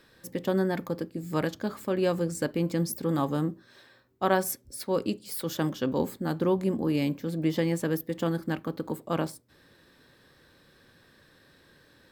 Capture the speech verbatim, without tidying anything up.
Spieczone narkotyki w woreczkach foliowych z zapięciem strunowym oraz słoiki z suszem grzybów. Na drugim ujęciu zbliżenie zabezpieczonych narkotyków oraz